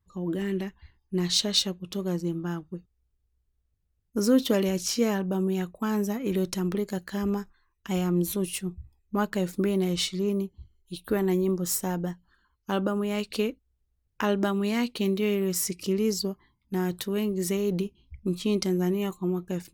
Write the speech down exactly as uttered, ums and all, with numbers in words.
kutoka Uganda na Shasha kutoka Zimbabwe. Zuchu aliachia albamu ya kwanza iliyotambulika kama I Am Zuchu mwaka elfu mbili na ishirini ikiwa na nyimbo saba. Albamu yake albamu yake ndiyo iliyosikilizwa na watu wengi zaidi nchini Tanzania kwa mwaka elfu